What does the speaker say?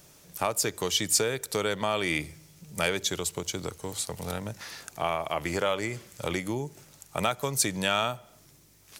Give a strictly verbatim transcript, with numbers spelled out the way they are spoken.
há cé Košice, ktoré mali najväčší rozpočet, ako samozrejme, a, a vyhrali ligu. A na konci dňa